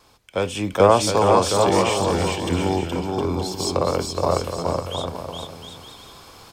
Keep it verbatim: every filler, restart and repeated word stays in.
Edgy gossip on stage, dual side platforms.